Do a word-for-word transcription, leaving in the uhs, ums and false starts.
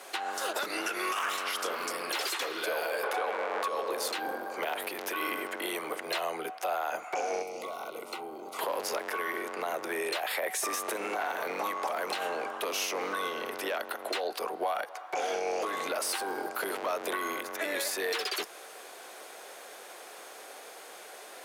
Что меня оставляет теплый звук, мягкий трип, и мы в нем летаем. Голливуд, вход закрыт, на дверях эксисты на не пойму, кто шумит, я как Уолтер Уайт. Пыль для сук, их бодрит, и все это